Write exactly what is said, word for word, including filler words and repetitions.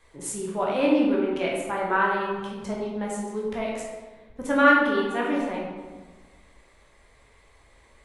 and see what any woman gets by marrying, continued Missus Lupex, but a man gains everything.